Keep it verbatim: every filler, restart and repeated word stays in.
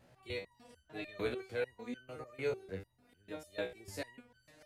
que desde que el gobierno de Río, desde hace ya quince años,